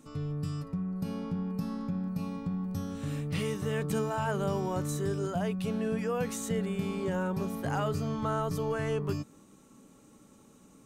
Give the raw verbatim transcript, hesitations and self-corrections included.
Hey there, Delilah, what's it like in New York City? I'm a thousand miles away, but